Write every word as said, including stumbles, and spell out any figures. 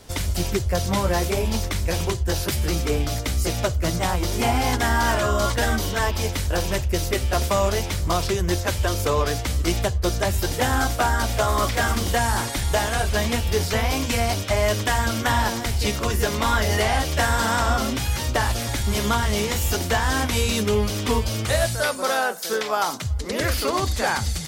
Теперь как муравей, как будто шустрый день, всех подгоняет ненароком знаки. Разметка, светофоры, машины как танцоры, летят туда-сюда потоком, да. Дорожное движение — это на чеку зимой и летом. Так, внимание сюда, минутку, это, братцы, вам не шутка.